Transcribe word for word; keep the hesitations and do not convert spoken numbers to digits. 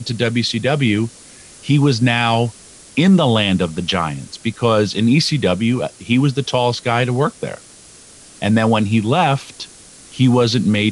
to W C W, he was now in the land of the giants, because in E C W, he was the tallest guy to work there. And then when he left, he wasn't made